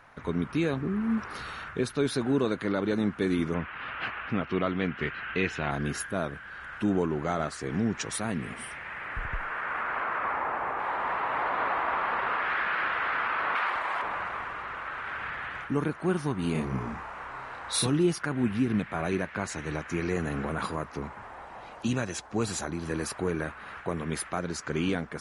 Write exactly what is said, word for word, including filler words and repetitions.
con mi tía. Estoy seguro de que le habrían impedido. Naturalmente, esa amistad tuvo lugar hace muchos años. Lo recuerdo bien. Solía escabullirme para ir a casa de la tía Elena en Guanajuato. Iba después de salir de la escuela, cuando mis padres creían que